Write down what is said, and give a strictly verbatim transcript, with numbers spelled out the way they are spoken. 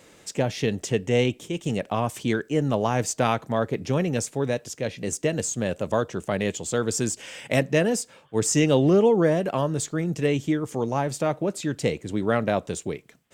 Discussion today, kicking it off here in the livestock market. Joining us for that discussion is Dennis Smith of Archer Financial Services. And Dennis, we're seeing a little red on the screen today here for livestock. What's your take as we round out this week?